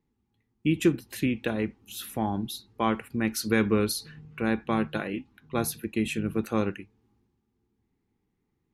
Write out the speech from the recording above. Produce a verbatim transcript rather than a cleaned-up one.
Each of the three types forms part of Max Weber's tripartite classification of authority.